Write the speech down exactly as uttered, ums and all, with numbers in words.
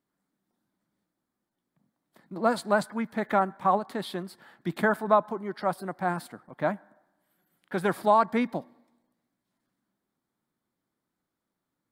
Lest, lest we pick on politicians, be careful about putting your trust in a pastor, okay? Because they're flawed people.